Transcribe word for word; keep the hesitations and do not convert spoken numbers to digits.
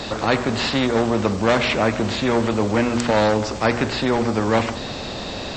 I could see over the brush, I could see over the windfalls, I could see over the rough